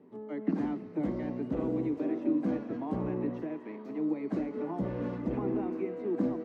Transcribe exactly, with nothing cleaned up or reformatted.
Working out, stuck at the store when you better shoes at the mall and the traffic on your way back to home. Once I'm getting too comfortable.